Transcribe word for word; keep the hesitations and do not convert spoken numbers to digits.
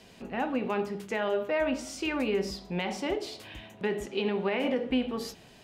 Uh, we want to tell a very serious message, but in a way that people